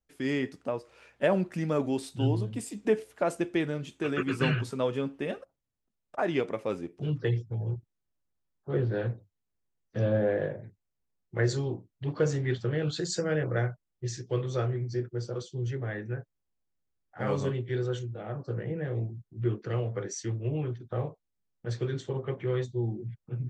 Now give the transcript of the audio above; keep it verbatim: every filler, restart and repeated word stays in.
feito e tal. É um clima gostoso que Uhum. se de- ficasse dependendo de televisão com sinal de antena, daria pra fazer, pô. Não tem como. Pois é. Mas o do Casimiro também, eu não sei se você vai lembrar, esse, quando os amigos dele começaram a surgir mais, né? As Aham. Olimpíadas ajudaram também, né? O, o Beltrão apareceu muito e tal. Mas quando eles foram campeões do